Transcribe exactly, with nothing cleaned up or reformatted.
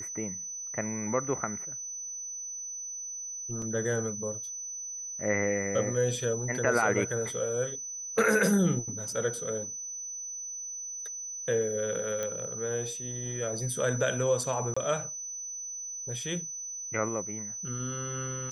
ستين كان برضو خمسة. مم، ده جامد برضه. طب آه، ماشي، انت ممكن اللي أسألك أنا عليك. سؤال. هسألك سؤال. آه ماشي، عايزين سؤال بقى اللي هو صعب بقى. ماشي. يلا بينا. مم.